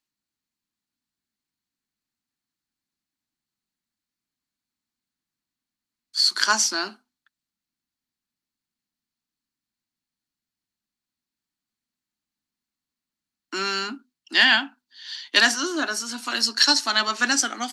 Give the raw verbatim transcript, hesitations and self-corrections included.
So krass, ne? Mhm. Ja, ja. Ja, das ist es ja. Das ist ja vor allem so krass, vor allem aber wenn das dann auch noch